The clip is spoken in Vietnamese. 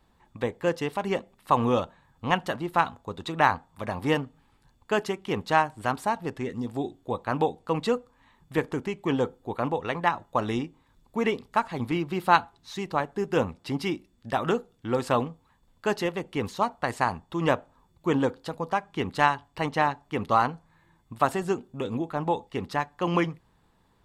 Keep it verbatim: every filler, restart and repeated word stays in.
về cơ chế phát hiện, phòng ngừa, ngăn chặn vi phạm của tổ chức đảng và đảng viên, cơ chế kiểm tra, giám sát việc thực hiện nhiệm vụ của cán bộ công chức, việc thực thi quyền lực của cán bộ lãnh đạo, quản lý, quy định các hành vi vi phạm, suy thoái tư tưởng chính trị, đạo đức, lối sống, cơ chế về kiểm soát tài sản, thu nhập, quyền lực trong công tác kiểm tra, thanh tra, kiểm toán và xây dựng đội ngũ cán bộ kiểm tra công minh,